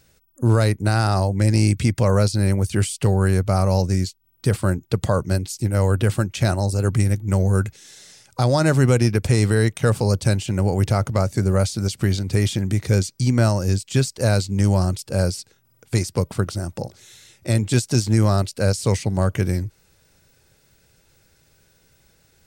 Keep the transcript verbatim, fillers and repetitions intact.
right now, many people are resonating with your story about all these different departments, you know, or different channels that are being ignored. I want everybody to pay very careful attention to what we talk about through the rest of this presentation, because email is just as nuanced as Facebook, for example, and just as nuanced as social marketing.